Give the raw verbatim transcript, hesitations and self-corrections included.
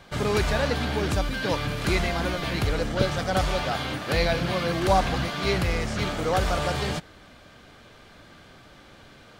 Aprovechará el equipo del Zapito. Viene Manuel Enrique, no le puede sacar la pelota. Juega el nueve guapo que tiene Círculo, va al marcatén.